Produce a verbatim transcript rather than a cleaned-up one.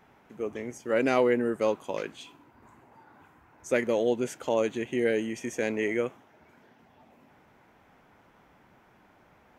buildings. Right now we're in Revelle College. It's like the oldest college here at U C San Diego.